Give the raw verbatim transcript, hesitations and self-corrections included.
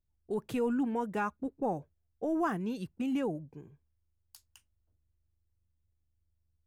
Òkè Olúmọ ga púpọ̀, ó wà ní ìpínlẹ̀ Ògùn.